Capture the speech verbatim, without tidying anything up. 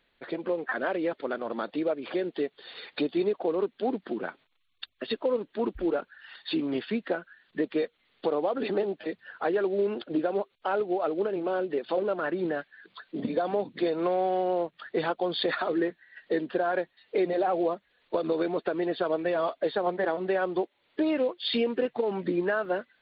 Por ejemplo, en Canarias, por la normativa vigente, que tiene color púrpura. Ese color púrpura significa de que probablemente hay algún, digamos, algo, algún animal de fauna marina, digamos, que no es aconsejable entrar en el agua cuando vemos también esa bandera, esa bandera ondeando, pero siempre combinada